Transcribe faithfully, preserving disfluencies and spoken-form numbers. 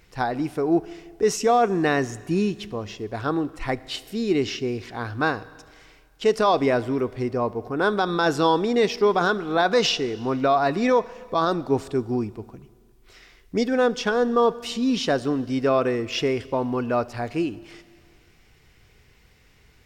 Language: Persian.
تألیف او بسیار نزدیک باشه به همون تکفیر شیخ احمد، کتابی از او رو پیدا بکنم و مضامینش رو و هم روش ملا علی رو با هم گفتگوی بکنیم. میدونم چند ماه پیش از اون دیدار شیخ با ملا تقی